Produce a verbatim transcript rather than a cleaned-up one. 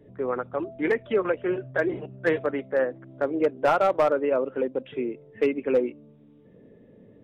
வணக்கம். இலக்கிய உலகில் தனி முத்திரை பதித்த கவிஞர் தாரா பாரதி அவர்களை பற்றி செய்திகளை